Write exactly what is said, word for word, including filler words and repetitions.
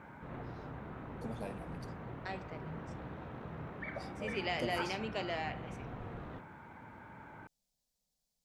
¿Cómo es la dinámica? Ahí está el inicio. Sí, sí, la, la dinámica la, la